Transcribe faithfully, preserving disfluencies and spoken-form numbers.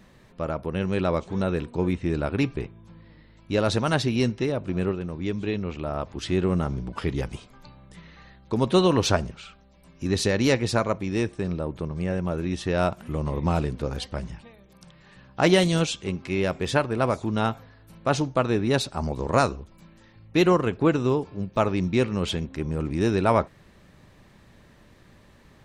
para ponerme la vacuna del COVID y de la gripe. Y a la semana siguiente, a primeros de noviembre, nos la pusieron a mi mujer y a mí. Como todos los años, y desearía que esa rapidez en la Autonomía de Madrid sea lo normal en toda España. Hay años en que, a pesar de la vacuna, paso un par de días amodorrado, pero recuerdo un par de inviernos en que me olvidé de la vacuna